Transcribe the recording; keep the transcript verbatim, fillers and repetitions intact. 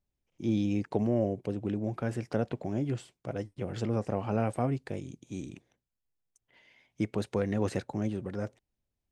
y cómo pues Willy Wonka hace el trato con ellos para llevárselos a trabajar a la fábrica y, y, y, pues poder negociar con ellos, ¿verdad?